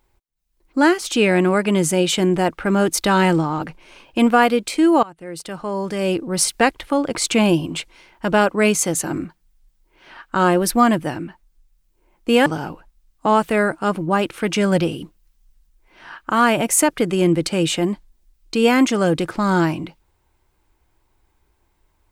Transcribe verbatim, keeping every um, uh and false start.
Last year, an organization that promotes dialogue invited two authors to hold a respectful exchange about racism. I was one of them. The other, author of White Fragility. I accepted the invitation. D'Angelo declined.